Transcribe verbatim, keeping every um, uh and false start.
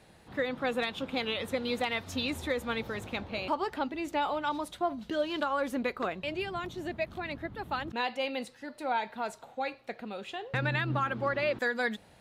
Korean presidential candidate is going to use N F Ts to raise money for his campaign. Public companies now own almost twelve billion dollars in Bitcoin. India launches a Bitcoin and crypto fund. Matt Damon's crypto ad caused quite the commotion. Eminem bought a Bored Ape, third largest